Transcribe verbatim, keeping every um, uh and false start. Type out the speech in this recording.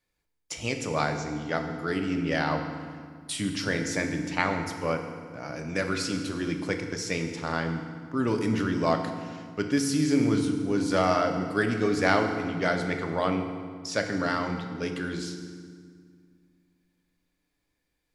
tantalizing. You got McGrady and Yao, two transcendent talents, but uh, never seemed to really click at the same time. Brutal injury luck. But this season was, was uh, McGrady goes out and you guys make a run, second round, Lakers